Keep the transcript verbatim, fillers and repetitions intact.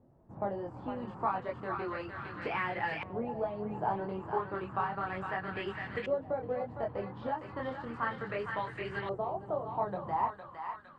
Part of this huge project they're doing to add uh, three lanes underneath four thirty-five on I seventy. The George Brett Bridge that they just finished in time for baseball season was also a part of that.